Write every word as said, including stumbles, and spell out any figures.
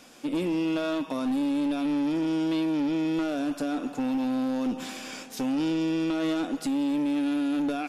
إلا قليلا مما تأكلون ثم يأتي من بعد